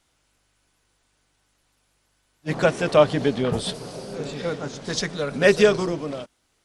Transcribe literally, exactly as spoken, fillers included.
Dikkatle takip ediyoruz. Evet, teşekkürler. Medya grubuna.